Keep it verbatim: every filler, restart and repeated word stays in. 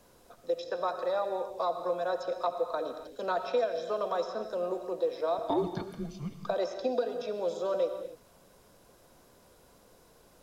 Deci se va crea o aglomerație apocaliptică. În aceeași zonă mai sunt în lucru deja care schimbă regimul zonei